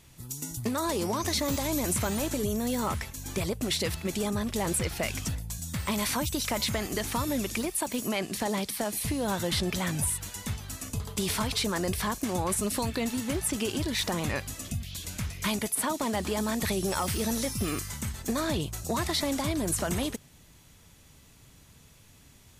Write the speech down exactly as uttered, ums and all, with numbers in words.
Neu Watershine Diamonds von Maybelline New York. Der Lippenstift mit Diamantglanzeffekt. Eine feuchtigkeitsspendende Formel mit Glitzerpigmenten verleiht verführerischen Glanz. Die feuchtschimmernden Farbnuancen funkeln wie winzige Edelsteine. Ein bezaubernder Diamantregen auf ihren Lippen. Neu Watershine Diamonds von Maybelline.